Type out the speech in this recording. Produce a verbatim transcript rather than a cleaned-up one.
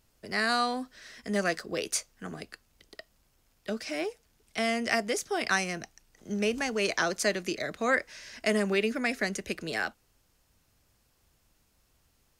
now. And they're like, wait. And I'm like, okay. And at this point, I am made my way outside of the airport, and I'm waiting for my friend to pick me up.